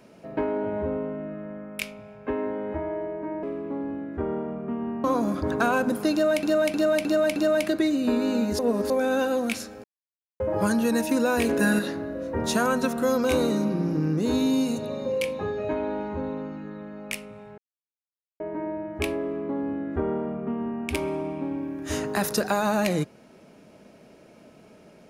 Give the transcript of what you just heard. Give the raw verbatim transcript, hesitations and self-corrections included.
Oh, I've been thinking like, like, like, like, like a beast for four hours. Wondering if you like the challenge of grooming me. After I